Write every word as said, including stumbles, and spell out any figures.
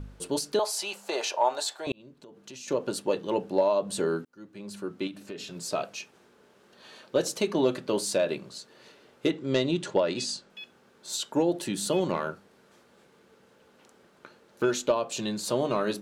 We'll still see fish on the screen. They'll just show up as white little blobs or groupings for bait fish and such. Let's take a look at those settings. Hit menu twice, scroll to sonar. First option in sonar is